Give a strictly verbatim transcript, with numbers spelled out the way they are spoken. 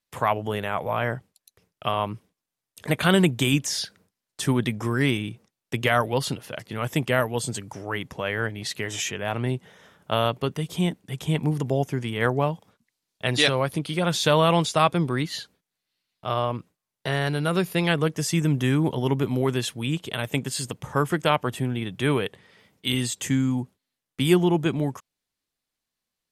probably an outlier. Um, and it kind of negates, to a degree, the Garrett Wilson effect. You know, I think Garrett Wilson's a great player, and he scares the shit out of me. Uh, but they can't they can't move the ball through the air well. And yeah. so I think you got to sell out on stopping Breece. Um, and another thing I'd like to see them do a little bit more this week, and I think this is the perfect opportunity to do it, is to be a little bit more